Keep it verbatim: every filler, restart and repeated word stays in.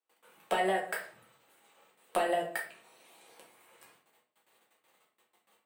पलक, पलक।